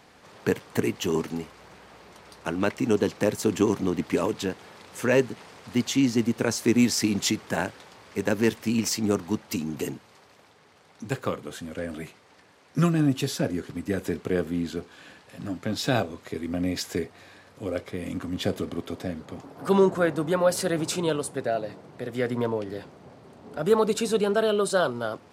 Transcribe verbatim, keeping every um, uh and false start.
per tre giorni. Al mattino del terzo giorno di pioggia, Fred decise di trasferirsi in città ed avvertì il signor Guttingen. D'accordo, signor Henry. Non è necessario che mi diate il preavviso. Non pensavo che rimaneste ora che è incominciato il brutto tempo. Comunque, dobbiamo essere vicini all'ospedale per via di mia moglie. Abbiamo deciso di andare a Losanna